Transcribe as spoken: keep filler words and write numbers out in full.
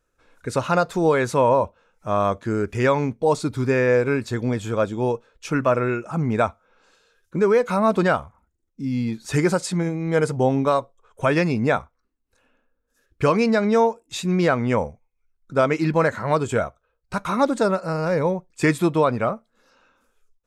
그래서 하나투어에서 어, 그 대형 버스 두 대를 제공해 주셔가지고 출발을 합니다. 근데 왜 강화도냐? 이 세계사 측면에서 뭔가 관련이 있냐? 병인양요, 신미양요, 그 다음에 일본의 강화도 조약. 다 강화도잖아요. 제주도도 아니라.